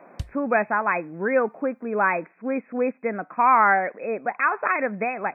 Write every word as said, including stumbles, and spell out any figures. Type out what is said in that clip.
toothbrush, I like real quickly like swish swished in the car. It, but outside of that, like